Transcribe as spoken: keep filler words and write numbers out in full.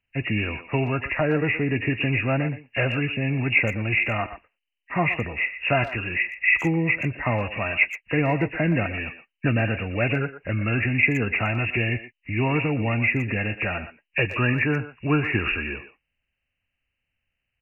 Like you, who'll work tirelessly to keep things running, everything would suddenly stop. Hospitals, factories, schools, and power plants, they all depend on you. No matter the weather, emergency, or time of day, you're the ones who get it done. At Grainger, we're here for you.